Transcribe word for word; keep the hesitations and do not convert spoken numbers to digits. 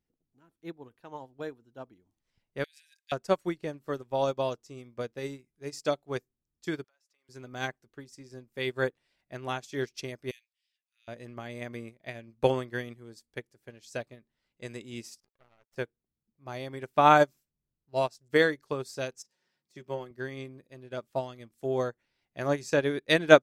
not able to come all the way with the W. Yeah, it was a tough weekend for the volleyball team, but they, they stuck with two of the best teams in the M A C, the preseason favorite and last year's champion uh, in Miami, and Bowling Green, who was picked to finish second in the East, uh, took Miami to five, lost very close sets to Bowling Green, ended up falling in four. And like you said, it ended up